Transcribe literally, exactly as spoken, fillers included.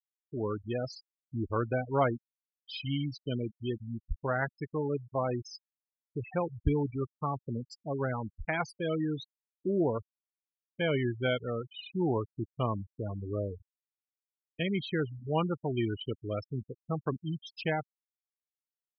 or yes, you heard that right, she's going to give you practical advice to help build your confidence around past failures or failures that are sure to come down the road. Amy shares wonderful leadership lessons that come from each chapter.